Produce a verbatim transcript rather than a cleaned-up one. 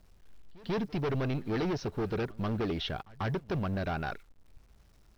கீர்த்திவர்மனின் இளைய சகோதரர் மங்களேஷா அடுத்த மன்னரானார்.